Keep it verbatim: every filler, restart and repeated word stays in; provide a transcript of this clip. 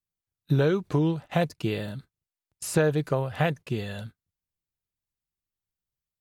Low pull headgear, cervical headgear.